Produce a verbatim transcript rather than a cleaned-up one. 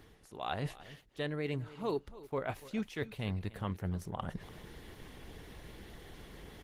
his life, generating hope for a future king to come from his line.